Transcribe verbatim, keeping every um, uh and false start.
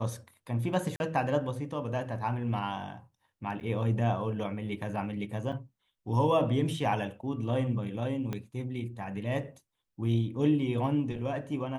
تاسك. كان في بس شويه تعديلات بسيطه، بدات اتعامل مع مع الاي اي ده، اقول له اعمل لي كذا اعمل لي كذا، وهو بيمشي على الكود لاين باي لاين ويكتب لي التعديلات، ويقول لي ران دلوقتي وانا